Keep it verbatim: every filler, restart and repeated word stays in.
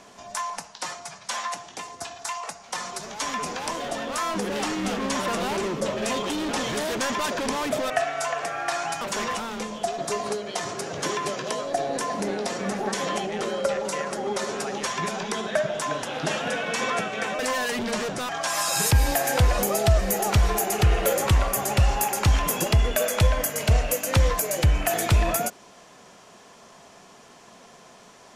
Je sais même pas comment il faut...